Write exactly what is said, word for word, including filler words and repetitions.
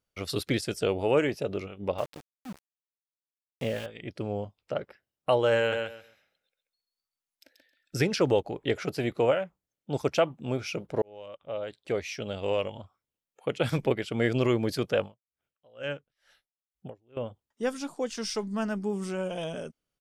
що в суспільстві це обговорюється дуже багато. І, і тому так. Але з іншого боку, якщо це вікове, ну хоча б ми ще про а, тьощу не говоримо. Хоча поки що ми ігноруємо цю тему. Але, можливо... Я вже хочу, щоб в мене був вже